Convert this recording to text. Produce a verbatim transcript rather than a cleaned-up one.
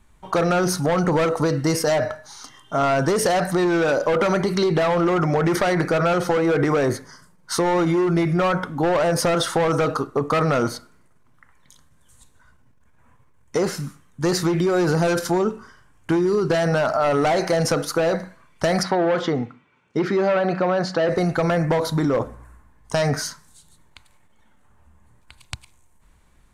kernels won't work with this app. Uh, this app will automatically download modified kernel for your device, so you need not go and search for the kernels. If this video is helpful to you, then uh, like and subscribe. Thanks for watching. If you have any comments, type in comment box below. Thanks.